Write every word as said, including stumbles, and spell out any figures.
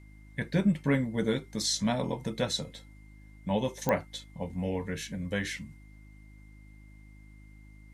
It didn't bring with it the smell of the desert, nor the threat of Moorish invasion.